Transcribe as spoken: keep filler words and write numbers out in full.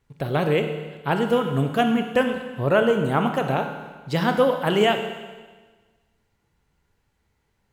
ᱛᱟᱞᱟᱨᱮ ᱟᱞᱮ ᱫᱚ ᱱᱚᱝᱠᱟᱱ ᱢᱤᱫᱴᱟᱝ ᱦᱚᱨᱟ ᱞᱮ ᱧᱟᱢ ᱟᱠᱟᱫᱟ ᱡᱟᱦᱟᱸ ᱫᱚ ᱟᱞᱮᱭᱟᱜ